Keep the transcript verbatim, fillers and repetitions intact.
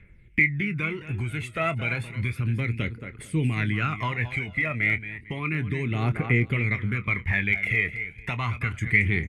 ٹڈی دل گزشتہ برس دسمبر تک صومالیہ اور ایتھیوپیا میں پونے دو لاکھ ایکڑ رقبے پر پھیلے کھیت تباہ کر چکے ہیں۔